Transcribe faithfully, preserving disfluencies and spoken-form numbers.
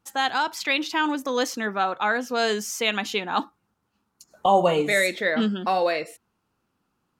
that up. Strangetown was the listener vote. Ours was San Myshuno. Always. Very true. Mm-hmm. Always.